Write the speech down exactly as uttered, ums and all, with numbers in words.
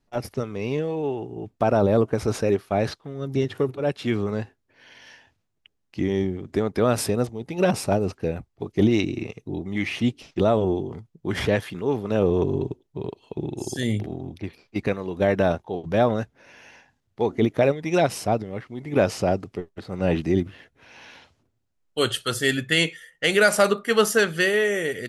faço também o, o paralelo que essa série faz com o ambiente corporativo, né? Que tem, tem umas cenas muito engraçadas, cara. Pô, aquele, o Milchick lá, o, o chefe novo, né? O, o, Sim. o, o que fica no lugar da Colbel, né? Pô, aquele cara é muito engraçado, eu acho muito engraçado o personagem dele, bicho. Pô, tipo assim, ele tem. É engraçado porque você vê.